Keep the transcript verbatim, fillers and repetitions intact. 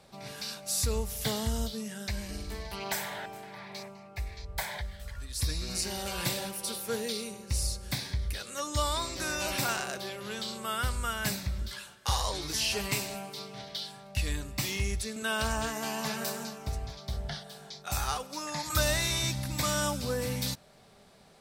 So far behind. These things I have to face can no longer hide here in my mind. All the shame can't be denied. I will make my way.